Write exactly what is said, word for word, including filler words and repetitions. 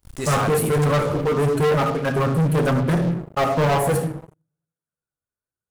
आपके screen work को देख के आपके नेटवर्किंग के दम पे आपको ऑफिस